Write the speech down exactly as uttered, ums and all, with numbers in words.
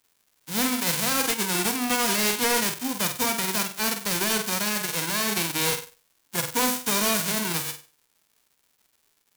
yimɓe heewɓe ina ngummo leyɗele tubakoɓe ngam arde weltorade e nangue ngue ɓe postoro hen